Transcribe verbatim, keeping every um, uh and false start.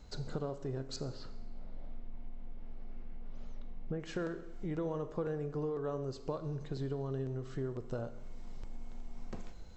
and cut off the excess. Make sure you don't want to put any glue around this button because you don't want to interfere with that.